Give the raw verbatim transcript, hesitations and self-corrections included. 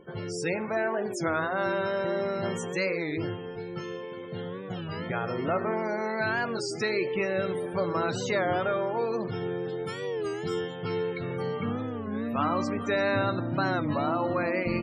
Saint Valentine's Day. Got a lover I'm mistaken for my shadow. Follows me down to find my way.